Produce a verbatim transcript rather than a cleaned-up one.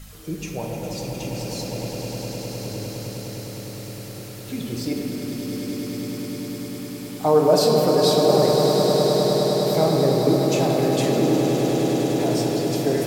Each one of us in Jesus' name. Please be seated. Our lesson for this morning, found in Luke chapter two, has its very